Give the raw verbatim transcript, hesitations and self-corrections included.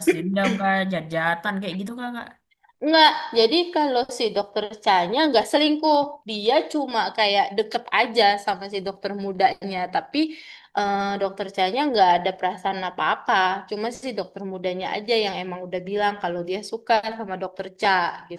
dendam kah, jat-jatan kayak gitu kakak? Enggak, jadi kalau si dokter Chanya nggak selingkuh, dia cuma kayak deket aja sama si dokter mudanya, tapi eh, dokter Chanya nggak ada perasaan apa-apa, cuma si dokter mudanya aja yang emang udah bilang kalau dia suka sama dokter Cha